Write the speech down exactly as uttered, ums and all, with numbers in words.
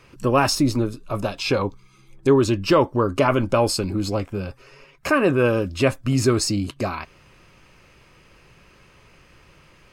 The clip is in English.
the last season of, of that show, there was a joke where Gavin Belson, who's like the kind of the Jeff Bezos-y guy,